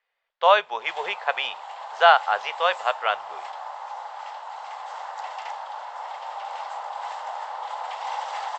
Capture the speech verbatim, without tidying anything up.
তই বহি বহি খাবি, যা আজি তই ভাত ৰান্ধগৈ।